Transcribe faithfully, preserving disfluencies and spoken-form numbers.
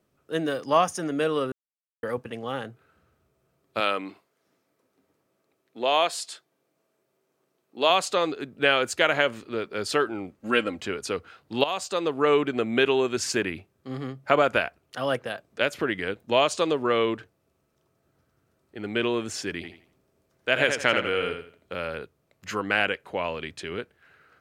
in the lost in the middle of your opening line. Um, lost, lost on now. It's got to have a, a certain rhythm to it. So, lost on the road in the middle of the city. Mm-hmm. How about that? I like that. That's pretty good. Lost on the road in the middle of the city. That, that has, has kind, kind of a, a dramatic quality to it.